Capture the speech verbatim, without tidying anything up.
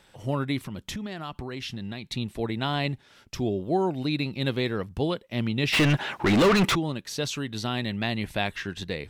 Hornady from a two-man operation in nineteen forty-nine to a world-leading innovator of bullet, ammunition, reloading tool, and accessory design and manufacture today.